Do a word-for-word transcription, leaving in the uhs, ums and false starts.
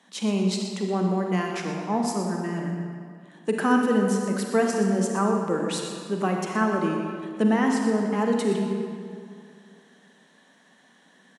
changed to one more natural, also her manner. The confidence expressed in this outburst, the vitality, the masculine attitude